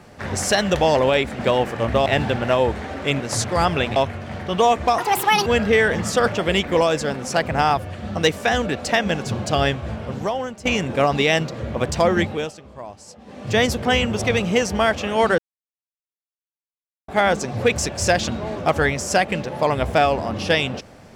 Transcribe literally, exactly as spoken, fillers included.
Send the ball away from goal for Dundalk. Enda Minogue in the scrambling. Dundalk battled wind here in search of an equaliser in the second half, and they found it ten minutes from time when Ronan Teagan got on the end of a Tyreek Wilson cross. James McLean was giving his marching orders cards in quick succession after his second following a foul on Shane.